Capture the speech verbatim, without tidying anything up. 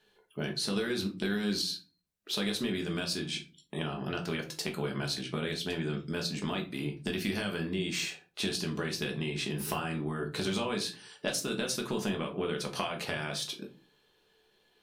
Right. So there is, there is, so I guess maybe the message, you know, not that we have to take away a message, but I guess maybe the message might be that if you have a niche, just embrace that niche and find where, because there's always, that's the, that's the cool thing about whether it's a podcast,